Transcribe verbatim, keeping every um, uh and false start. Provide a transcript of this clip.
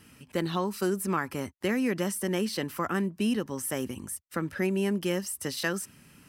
Then Whole Foods Market. They're your destination for unbeatable savings, from premium gifts to shows.